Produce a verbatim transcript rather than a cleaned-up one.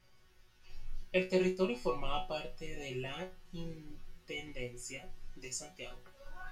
El territorio formaba parte de la Intendencia de Santiago.